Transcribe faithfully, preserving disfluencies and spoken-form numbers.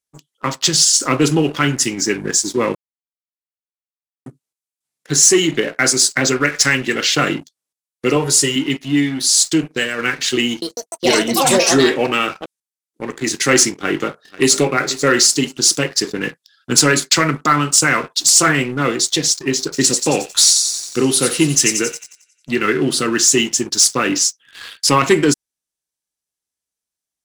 I've just, oh, there's more paintings in this as well. Perceive it as a, as a rectangular shape. But obviously, if you stood there and actually, you know, you, you drew it on a on a piece of tracing paper, it's got that very steep perspective in it, and so it's trying to balance out, saying no, it's just it's it's a box, but also hinting that, you know, it also recedes into space. So I think there's